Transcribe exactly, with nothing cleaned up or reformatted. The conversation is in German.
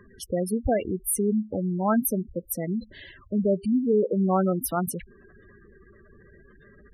der Super E zehn um neunzehn Prozent und der Diesel um neunundzwanzig Prozent.